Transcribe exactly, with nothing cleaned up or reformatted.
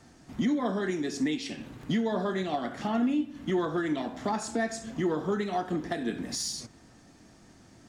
You are hurting this nation. You are hurting our economy. You are hurting our prospects. You are hurting our competitiveness.